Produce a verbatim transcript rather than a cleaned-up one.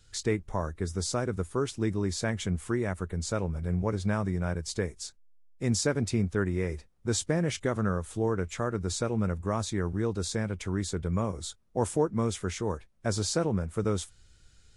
State Park is the site of the first legally sanctioned free African settlement in what is now the United States. In seventeen thirty-eight, the Spanish governor of Florida chartered the settlement of Gracia Real de Santa Teresa de Mose, or Fort Mose for short, as a settlement for those